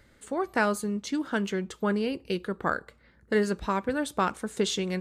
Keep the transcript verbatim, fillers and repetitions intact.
four thousand two hundred twenty-eight acre park that is a popular spot for fishing and